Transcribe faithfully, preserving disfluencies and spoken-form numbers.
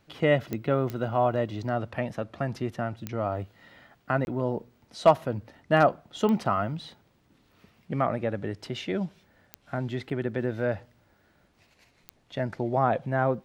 carefully go over the hard edges now the paint's had plenty of time to dry, and it will soften. Now sometimes you might want to get a bit of tissue and just give it a bit of a gentle wipe. Now